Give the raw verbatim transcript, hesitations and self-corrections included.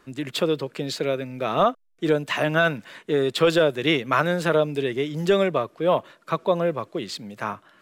리처드 도킨스라든가 이런 다양한 저자들이 많은 사람들에게 인정을 받고요, 각광을 받고 있습니다.